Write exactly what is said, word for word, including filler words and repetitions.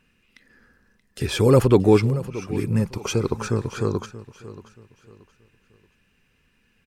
Και σε όλο αυτόν τον κόσμο σου λέει ναι, το ξέρω, το ξέρω, το ξέρω, το ξέρω, το ξέρω, το ξέρω.